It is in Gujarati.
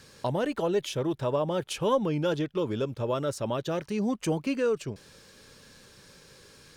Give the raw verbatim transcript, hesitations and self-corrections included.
અમારી કોલેજ શરૂ થવામાં છ મહિના જેટલો વિલંબ થવાના સમાચારથી હું ચોંકી ગયો છું.